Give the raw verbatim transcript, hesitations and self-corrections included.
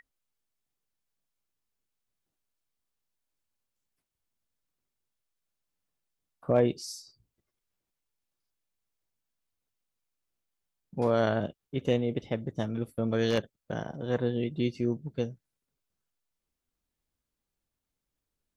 كويس. وايه تاني بتحب تعمله في يومك غير غير اليوتيوب وكده؟